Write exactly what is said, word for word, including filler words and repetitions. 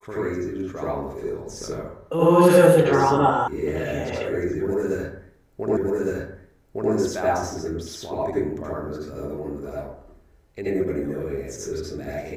crazy, just drama filled. So oh, so the drama. Yeah, it's crazy. One of the one of the one of the spouses are swapping apartments with the other one without anybody knowing it. So there's some back